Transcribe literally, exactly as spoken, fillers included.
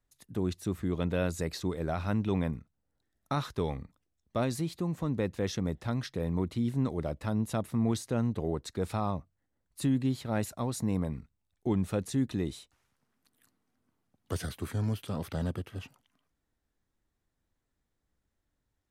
durchzuführender sexueller Handlungen. Achtung! Bei Sichtung von Bettwäsche mit Tankstellenmotiven oder Tannenzapfenmustern droht Gefahr. Zügig Reißaus nehmen. Unverzüglich. Was hast du für Muster auf deiner Bettwäsche?